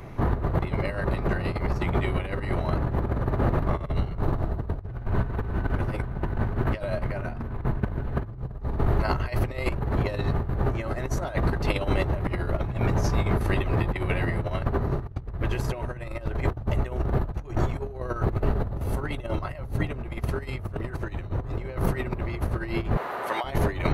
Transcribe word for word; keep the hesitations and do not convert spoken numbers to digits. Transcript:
the American dream is you can do whatever you want. Um, I think you gotta, gotta not hyphenate. You gotta, you know, and it's not a curtailment of your amendments to your freedom to do whatever you want, but just don't hurt any other people, and don't put your freedom. I have freedom to be free from your freedom, and you have freedom to be free from my freedom.